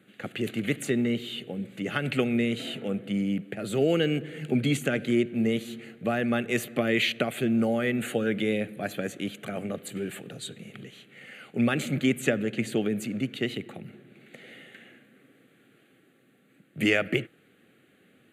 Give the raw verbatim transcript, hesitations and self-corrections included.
kapiert die Witze nicht und die Handlung nicht und die Personen, um die es da geht, nicht, weil man ist bei Staffel neun, Folge, was weiß ich, dreihundertzwölf oder so ähnlich. Und manchen geht es ja wirklich so, wenn sie in die Kirche kommen. Wir beten